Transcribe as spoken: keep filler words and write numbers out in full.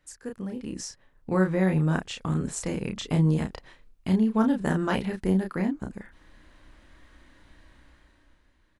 Good ladies were very much on the stage, and yet any one of them might have been a grandmother.